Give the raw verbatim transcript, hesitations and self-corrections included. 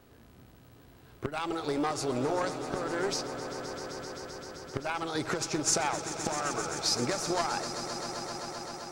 Predominantly Muslim north, herders. Predominantly Christian south, farmers. And guess what?